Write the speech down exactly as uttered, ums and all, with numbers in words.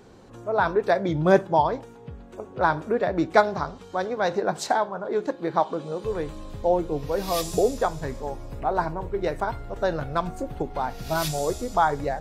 nó làm đứa trẻ bị mệt mỏi, nó làm đứa trẻ bị căng thẳng. Và như vậy thì làm sao mà nó yêu thích việc học được nữa quý vị? Tôi cùng với hơn bốn trăm thầy cô đã làm ra một cái giải pháp có tên là năm phút thuộc bài, và mỗi cái bài giảng